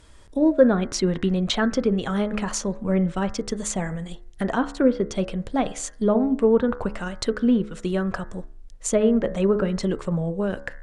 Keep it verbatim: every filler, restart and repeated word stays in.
All the knights who had been enchanted in the Iron Castle were invited to the ceremony, and after it had taken place, Long, Broad and Quickeye took leave of the young couple, saying that they were going to look for more work.